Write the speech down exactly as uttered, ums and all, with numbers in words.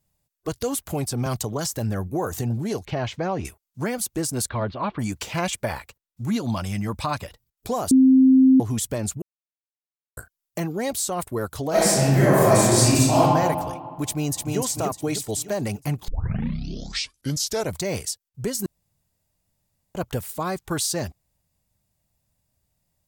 But those points amount to less than their worth in real cash value. Ramps Business Cards offer you cash back, real money in your pocket. Plus, who spends and Ramps software collects and verifies receipts automatically, which means you'll stop wasteful spending and instead of days. Business up to five percent.